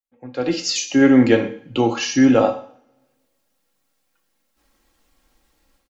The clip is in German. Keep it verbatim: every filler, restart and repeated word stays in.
Unterrichtsstörungen durch Schüler.